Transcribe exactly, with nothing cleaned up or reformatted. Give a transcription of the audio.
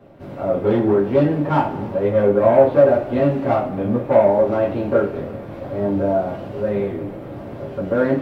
Uh, they were gin and cotton. They had all set up gin and cotton in the fall of nineteen thirty. And uh, they, some very